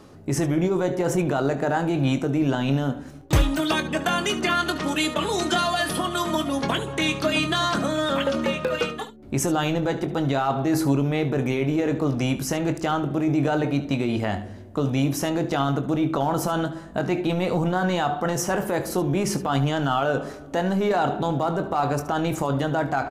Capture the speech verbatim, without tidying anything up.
इस वीडियो में असीं गल करांगे गीत दी लाइन मैनूं लगदा नहीं चांद पूरी बनूंगा वे सोनू मोनू बंटी कोई ना बंटी कोई ना। इस लाइन में पंजाब के सूरमे ब्रिगेडियर कुलदीप सिंह चांदपुरी की गल की गई है। कुलदीप सिंह चांदपुरी कौन सन अते किवें उन्हां ने अपने सिर्फ एक सौ बीस सिपाहियां नाल तीन हज़ार तो वध पाकिस्तानी फौजां दा